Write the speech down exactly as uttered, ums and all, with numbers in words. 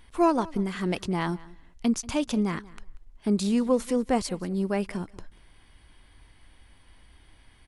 Roll up in the hammock now and take a nap, and you will feel better when you wake up.